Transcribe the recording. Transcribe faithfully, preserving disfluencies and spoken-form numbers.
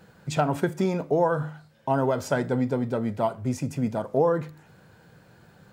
Channel fifteen or on our website, w w w dot b c t v dot org.